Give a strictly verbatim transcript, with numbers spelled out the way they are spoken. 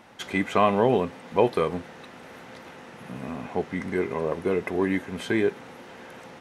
Just keeps on rolling, both of them. I uh, hope you can get it, or I've got it to where you can see it.